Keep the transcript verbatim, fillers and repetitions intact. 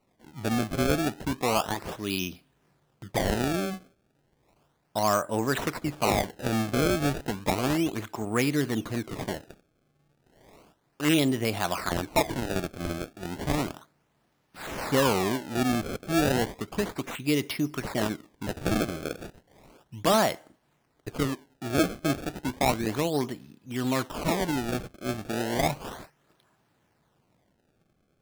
the majority of people actually buying are over sixty-five, and their risk of dying is greater than ten percent. And they have a high infection rate at the moment in China. So, when you see the statistics, you get a two percent mortality rate. But, if you're less than sixty-five years old, your mortality risk is less